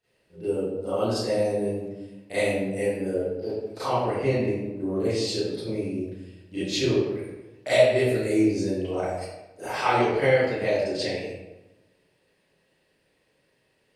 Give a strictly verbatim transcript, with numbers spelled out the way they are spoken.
the the understanding and and the, the comprehending the relationship between your children at different ages in life, how your parenting has to change.